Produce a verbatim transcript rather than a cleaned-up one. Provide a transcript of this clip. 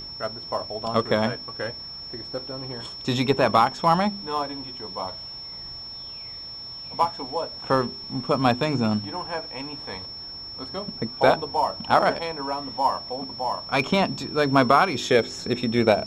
Grab this part. Hold on. Okay. To it. Okay. Take a step down to here. Did you get that box for me? No, I didn't get you a box. A box of what? For putting my things in. You don't have anything. Let's go. Like Hold that? the bar. Hold All right. your hand around the bar. Hold the bar. I can't do, like, my body shifts if you do that.